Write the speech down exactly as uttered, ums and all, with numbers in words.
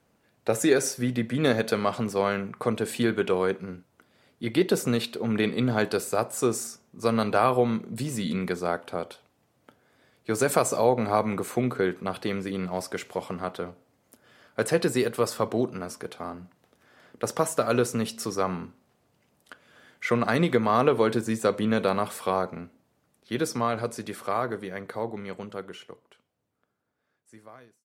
Dass sie es wie die Biene hätte machen sollen, konnte viel bedeuten. Ihr geht es nicht um den Inhalt des Satzes, sondern darum, wie sie ihn gesagt hat. Josephas Augen haben gefunkelt, nachdem sie ihn ausgesprochen hatte. Als hätte sie etwas Verbotenes getan. Das passte alles nicht zusammen. Schon einige Male wollte sie Sabine danach fragen. Jedes Mal hat sie die Frage wie ein Kaugummi runtergeschluckt. Sie weiß.